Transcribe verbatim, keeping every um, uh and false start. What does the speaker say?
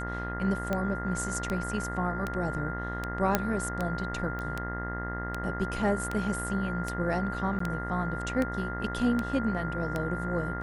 in the form of Missus Tracy's farmer brother, brought her a splendid turkey. But because the Hessians were uncommonly fond of turkey, it came hidden under a load of wood.